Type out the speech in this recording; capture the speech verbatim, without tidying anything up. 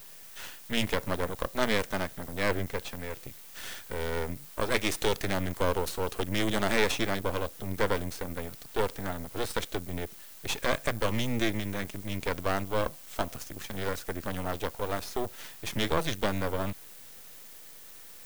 Minket, magyarokat nem értenek, meg a nyelvünket sem értik. Az egész történelmünk arról szólt, hogy mi ugyan a helyes irányba haladtunk, de velünk szemben jött a történelem, az összes többi nép, és ebben mindig mindenki minket bántva fantasztikusan illeszkedik a nyomásgyakorlás szó, és még az is benne van,